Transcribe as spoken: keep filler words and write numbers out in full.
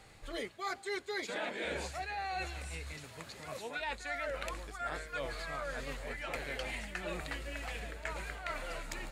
Three, one, two, three. Champions. In, in the book's not. What we got, Chicken? It's not. No, it's not. I look for it.